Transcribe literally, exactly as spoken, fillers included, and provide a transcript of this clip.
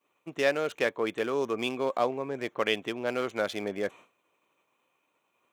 vinte anos que acoitelou o domingo a un home de corenta e un anos nas inmediacións